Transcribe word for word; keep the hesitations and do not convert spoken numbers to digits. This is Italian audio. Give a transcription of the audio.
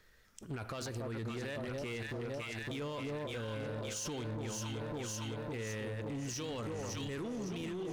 Una cosa che voglio dire è che, che io, io sogno, sogno eh, un giorno per un minuto